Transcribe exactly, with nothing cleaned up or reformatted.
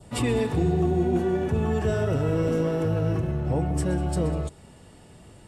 却故人红尘中。